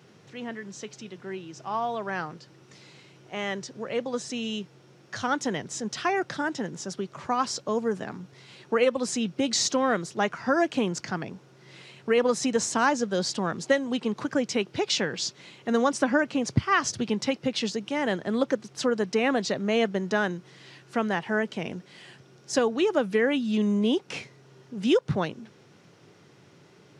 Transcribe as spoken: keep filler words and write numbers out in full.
three hundred sixty degrees all around. And we're able to see continents, entire continents, as we cross over them. We're able to see big storms like hurricanes coming. We're able to see the size of those storms. Then we can quickly take pictures. And then once the hurricane's passed, we can take pictures again and, and look at the, sort of the damage that may have been done from that hurricane. So we have a very unique viewpoint